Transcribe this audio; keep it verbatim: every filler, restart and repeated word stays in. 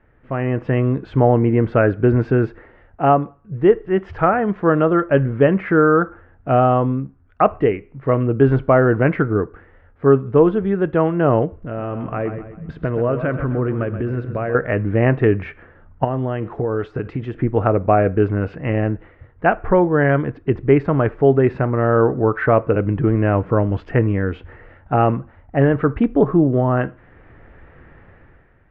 financing small and medium-sized businesses. Um, th- it's time for another adventure um, update from the Business Buyer Adventure Group. For those of you that don't know, um, I, I spend a lot of time promoting my Business Buyer Advantage online course that teaches people how to buy a business. And that program, it's, it's based on my full-day seminar workshop that I've been doing now for almost ten years. Um, and then for people who want